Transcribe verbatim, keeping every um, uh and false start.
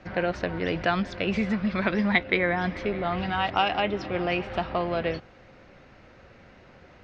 but also really dumb species, and we probably might be around too long. And I, I, I just released a whole lot of